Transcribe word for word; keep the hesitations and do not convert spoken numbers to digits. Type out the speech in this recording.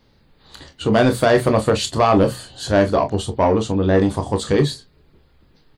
Dus Romeinen vijf vanaf vers twaalf schrijft de apostel Paulus onder leiding van Gods geest.